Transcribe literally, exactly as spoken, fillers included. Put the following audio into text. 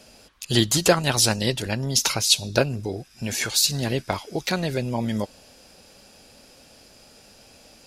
Les dix dernières années de l'administration d'Anne Bot ne furent signalées par aucun événement mémorable.